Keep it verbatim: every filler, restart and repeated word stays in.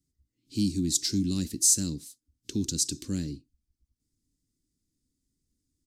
He who is true life itself taught us to pray.